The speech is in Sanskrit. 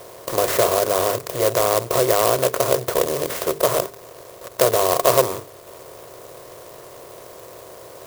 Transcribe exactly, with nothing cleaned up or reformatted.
श्मशानात् यदा भयानकः ध्वनिः श्रुतः तदा अहं